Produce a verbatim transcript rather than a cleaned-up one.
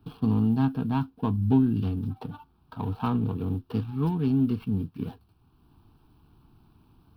su un'ondata d'acqua bollente, causandole un terrore indefinibile.